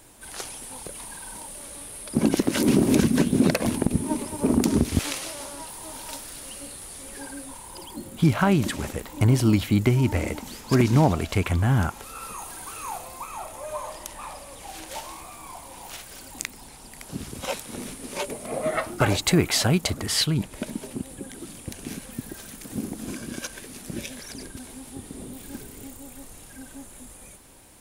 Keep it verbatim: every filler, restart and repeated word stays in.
He hides with it in his leafy daybed, where he'd normally take a nap. But he's too excited to sleep.